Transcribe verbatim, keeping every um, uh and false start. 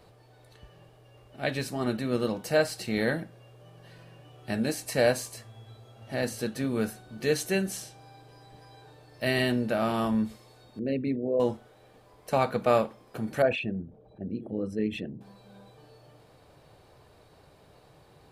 I just want to do a little test here, and this test has to do with distance, and um, maybe we'll talk about compression and equalization.